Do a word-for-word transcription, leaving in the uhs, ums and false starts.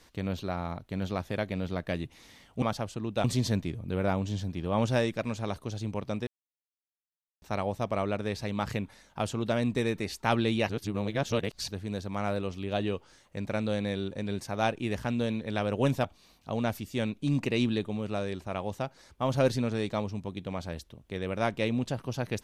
que no es la, que no es la acera, que no es la calle. Una más absoluta, un sinsentido, de verdad, un sinsentido. Vamos a dedicarnos a las cosas importantes. Zaragoza para hablar de esa imagen absolutamente detestable y astronómica este fin de semana de los Ligallo entrando en el, en el Sadar y dejando en, en la vergüenza a una afición increíble como es la del Zaragoza. Vamos a ver si nos dedicamos un poquito más a esto, que de verdad que hay muchas cosas que